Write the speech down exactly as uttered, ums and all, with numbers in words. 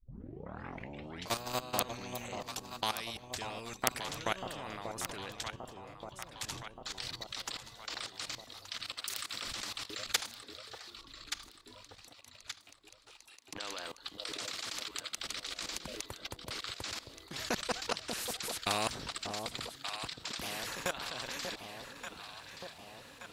I don't. Okay, right. Oh, no, let's do it. Right. Noel. Uh, uh, uh, uh.